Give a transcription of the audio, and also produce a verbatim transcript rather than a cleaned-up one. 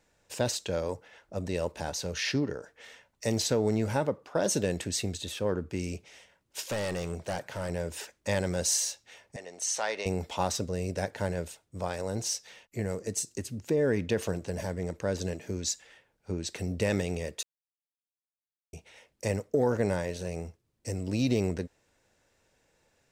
manifesto of the El Paso shooter. And so when you have a president who seems to sort of be fanning that kind of animus and inciting possibly that kind of violence, you know, it's it's very different than having a president who's who's condemning it and organizing and leading the